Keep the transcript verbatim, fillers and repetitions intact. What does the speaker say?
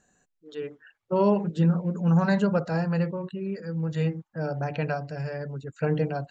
जी। तो जिन उन- उन्होंने जो बताया मेरे को कि मुझे बैक एंड आता है, मुझे फ्रंट एंड आता